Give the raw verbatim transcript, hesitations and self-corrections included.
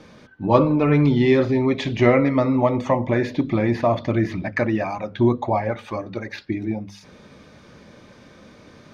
Wandering years in which a journeyman went from place to place after his lekkerjaren to acquire further experience.